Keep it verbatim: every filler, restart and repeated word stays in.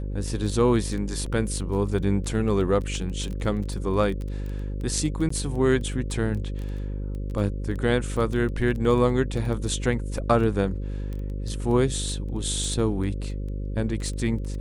as it is always indispensable that internal eruptions should come to the light. The sequence of words returned, but the grandfather appeared no longer to have the strength to utter them. His voice was so weak and extinct